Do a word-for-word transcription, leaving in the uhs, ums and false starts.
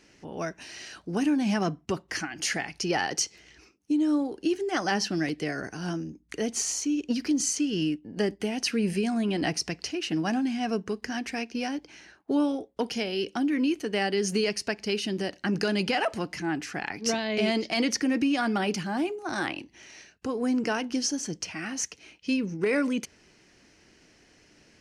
Or why don't I have a book contract yet? You know, even that last one right there, um, let's see, you can see that that's revealing an expectation. Why don't I have a book contract yet? Well, okay, underneath of that is the expectation that I'm going to get a book contract. Right. And, and it's going to be on my timeline. But when God gives us a task, he rarely